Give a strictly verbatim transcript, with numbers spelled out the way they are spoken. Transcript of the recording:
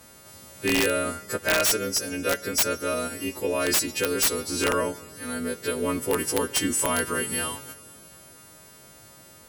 The uh, capacitance and inductance have uh, equalized each other, so it's zero, and I'm at uh, one forty-four point two five right now.